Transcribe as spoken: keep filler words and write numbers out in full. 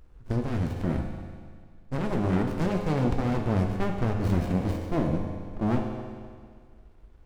then that is true. In other words, anything implied by a true proposition is true, correct?